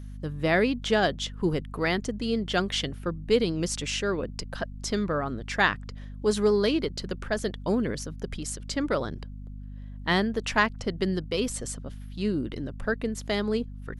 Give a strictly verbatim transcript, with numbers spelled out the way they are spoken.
The very judge who had granted the injunction forbidding Mister Sherwood to cut timber on the tract was related to the present owners of the piece of timberland, and the tract had been the basis of a feud in the Perkins family for